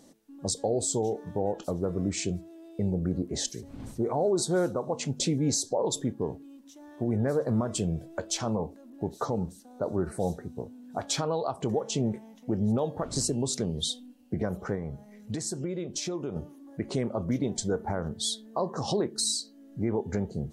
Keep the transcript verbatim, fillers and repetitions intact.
has also brought a revolution in the media history. We always heard that watching T V spoils people, but we never imagined a channel would come that would reform people. A channel, after watching with non-practicing Muslims, began praying. Disobedient children became obedient to their parents. Alcoholics gave up drinking.